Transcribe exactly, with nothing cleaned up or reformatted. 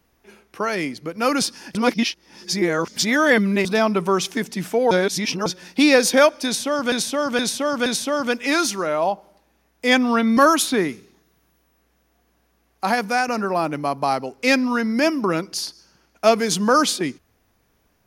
praise. But notice, down to verse fifty-four, he has helped his servant, his servant, his servant, his servant Israel in mercy. I have that underlined in my Bible. In remembrance of his mercy.